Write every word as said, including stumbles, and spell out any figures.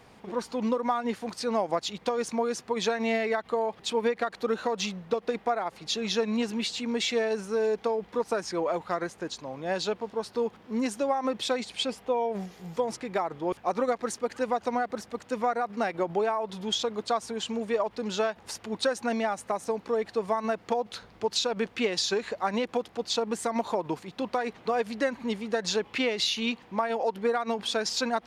po prostu normalnie funkcjonować i to jest moje spojrzenie jako człowieka, który chodzi do tej parafii, czyli że nie zmieścimy się z tą procesją eucharystyczną, nie? Że po prostu nie zdołamy przejść przez to wąskie gardło. A druga perspektywa to moja perspektywa radnego, bo ja od dłuższego czasu już mówię o tym, że współczesne miasta są projektowane pod potrzeby pieszych, a nie pod potrzeby samochodów i tutaj no ewidentnie widać, że piesi mają odbieraną przestrzeń, a